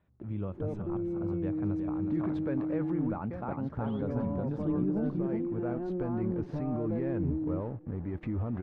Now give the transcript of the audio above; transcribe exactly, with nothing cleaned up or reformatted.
Wie läuft das so ab? Also wer kann das beantragen? You could spend every week beantragen können, das die Bundesregierung without spending a single yen. Well, maybe a few hundred.